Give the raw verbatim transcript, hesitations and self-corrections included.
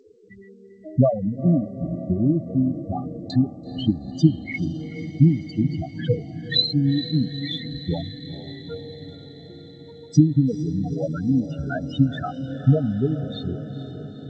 万物读书打车品旧书，一起享受诗意时光。今天的节目，我们一起来欣赏孟威的诗。